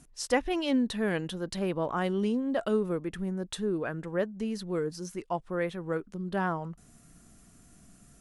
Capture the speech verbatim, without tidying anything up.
Stepping in turn to the table, I leaned over between the two and read these words as the operator wrote them down.